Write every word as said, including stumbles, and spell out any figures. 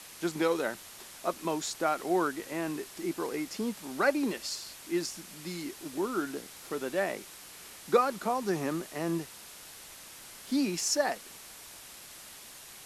Just go there, utmost dot org, and April eighteenth, readiness is the word for the day. God called to him, and he said,